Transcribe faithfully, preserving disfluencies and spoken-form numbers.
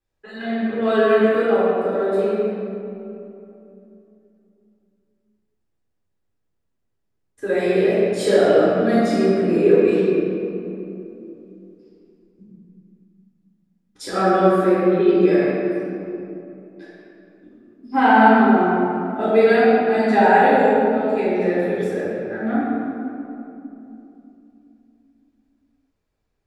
Walnut को lock करो जी। सही है, चलो मैं जीत गई अभी। चलो फिर ठीक है। हाँ हाँ, अभी मैं मैं जा रही हूँ तो खेलते हैं फिर से, है ना।